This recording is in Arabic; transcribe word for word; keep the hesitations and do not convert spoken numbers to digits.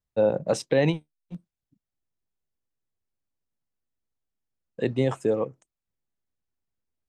آه، اسباني. اديني اختيارات.